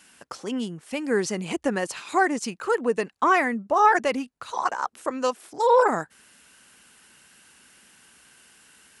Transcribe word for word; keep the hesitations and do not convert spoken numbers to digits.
clinging fingers and hit them as hard as he could with an iron bar that he caught up from the floor.